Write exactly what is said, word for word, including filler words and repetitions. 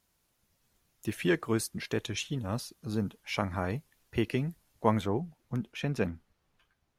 Die vier größten Städte Chinas sind Shanghai, Peking, Guangzhou und Shenzhen.